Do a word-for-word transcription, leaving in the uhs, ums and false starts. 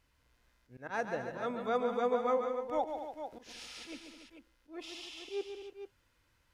Nada. Vamos, vamos, vamos, vamos. Oxi, oxi.